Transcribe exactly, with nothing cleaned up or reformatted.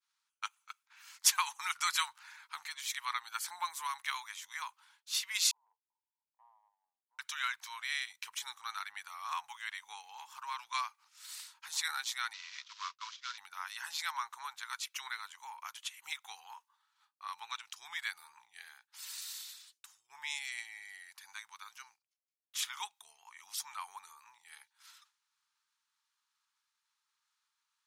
자, 오늘도 좀 함께 해주시기 바랍니다. 생방송 함께하고 계시고요. 십이 시 열둘 열둘이 겹치는 그런 날입니다. 목요일이고 하루하루가 한 시간 한 시간이 좀 아까운 시간입니다. 이 한 시간만큼은 제가 집중을 해가지고 아주 재미있고 아, 뭔가 좀 도움이 되는 예, 도움이 된다기보다는 좀 즐겁고 예, 웃음 나오는 예.